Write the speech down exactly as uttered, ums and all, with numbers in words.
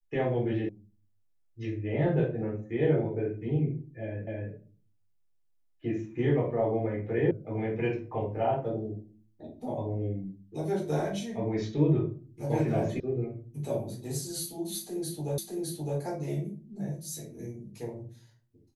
Tem alguma de, de venda financeira, alguma coisa assim, é, é, que sirva para alguma empresa? Alguma empresa que contrata algum, Então, algum, na verdade, algum estudo? na Ou financia verdade, tudo, né? então, desses estudos tem estudo, tem estudo acadêmico, né, sem- em- que é o